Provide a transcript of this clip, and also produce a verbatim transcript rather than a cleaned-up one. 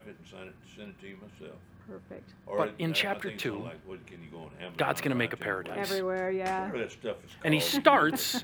it and send it, send it to you myself. Perfect. Or but in I, chapter I two, like, what, can you go on Amazon God's going to make a paradise. Everywhere, yeah. That stuff is and he starts